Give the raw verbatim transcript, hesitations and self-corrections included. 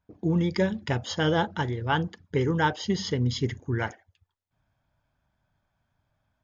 Única capçada a llevant per un absis semicircular.